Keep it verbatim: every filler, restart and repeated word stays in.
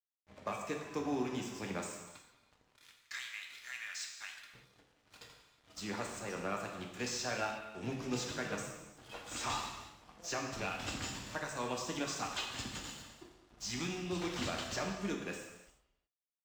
バスケットボールに注ぎます。じゅうはっさいの長崎にプレッシャーが重くのしかかります。さあジャンプが高さを増してきました。自分の武器はジャンプ力です。